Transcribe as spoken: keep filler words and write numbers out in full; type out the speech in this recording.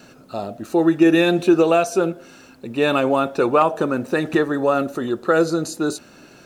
Uh, before we get into the lesson, again, I want to welcome and thank everyone for your presence this